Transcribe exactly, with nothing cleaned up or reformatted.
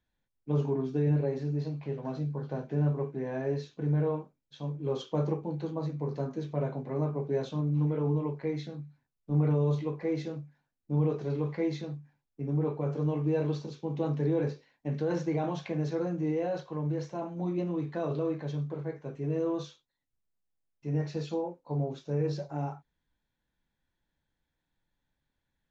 Los gurús de bienes raíces dicen que lo más importante en la propiedad es, primero, son los cuatro puntos más importantes para comprar una propiedad son número uno, location, número dos, location, número tres, location y número cuatro, no olvidar los tres puntos anteriores. Entonces, digamos que en ese orden de ideas, Colombia está muy bien ubicado, es la ubicación perfecta. Tiene dos, tiene acceso, como ustedes, a